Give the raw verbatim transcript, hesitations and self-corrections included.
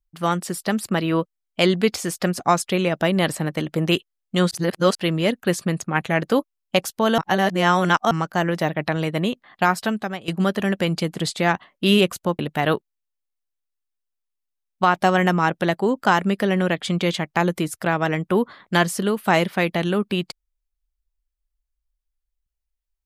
Advance systems మరియు Elbit systems ఆస్ట్రేలియాపై నిరసన తెలిపింది. News those premier Chris mince మాట్లాడుతూ ఎక్స్పోలో అలాదేవున అమ్మకాలు జరగటం లేదని, రాష్ట్రం తమ ఎగుమతులను పెంచే దృష్ట్యా ఈ ఎక్స్పో పిలిపారు. వాతావరణ మార్పులకు కార్మికులను రక్షించే చట్టాలు తీసుకురావాలంటూ నర్సులు, ఫైర్ ఫైటర్లు, టీచర్